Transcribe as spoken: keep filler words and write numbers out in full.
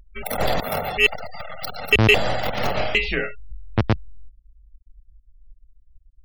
Teacher.